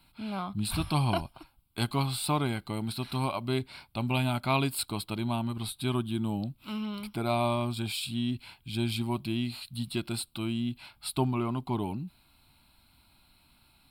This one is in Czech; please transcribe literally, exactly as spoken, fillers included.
No. Místo toho, jako sorry, jako místo toho, aby tam byla nějaká lidskost, tady máme prostě rodinu, mm-hmm. která řeší, že život jejich dítěte stojí sto milionů korun.